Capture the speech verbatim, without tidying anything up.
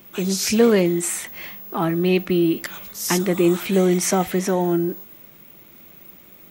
influence, or maybe under the influence of his own